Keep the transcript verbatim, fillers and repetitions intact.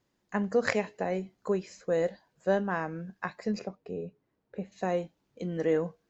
Amgylchiadau, gweithwyr, fy mam ac yn llogi, pethau, unrhyw.